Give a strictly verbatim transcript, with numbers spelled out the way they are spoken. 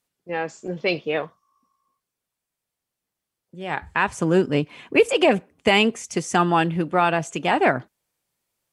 Yes, no, thank you. Yeah, absolutely. We have to give thanks to someone who brought us together.